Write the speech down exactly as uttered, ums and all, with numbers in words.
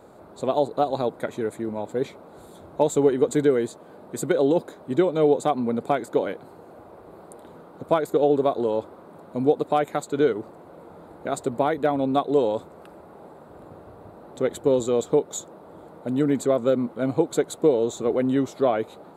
So that'll, that'll help catch you a few more fish. Also what you've got to do is, it's a bit of luck. You don't know what's happened when the pike's got it. The pike's got hold of that lure, and what the pike has to do, it has to bite down on that lure to expose those hooks. And you need to have them, them hooks exposed so that when you strike,